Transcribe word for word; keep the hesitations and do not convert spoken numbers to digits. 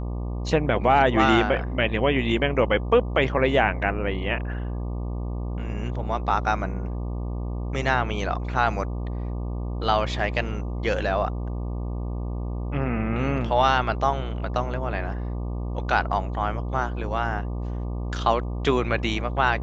เช่นแบบว่าอยู่ว่าดีไม่หมายถึงว่าอยู่ดีแม่งโดดไปปุ๊บไปคนละอย่างกันอะไรอย่างเงี้ยอืมผมว่าปาร์กอะมันไม่น่ามีหรอกถ้าหมดเราใช้กันเยอะแล้วอะอือืมเพราะมว่ามันต้องมันต้องเรียกว่าอะไรนะโอกาสออกน้อยมากๆหรือว่าเขาจูนมาดีมากๆ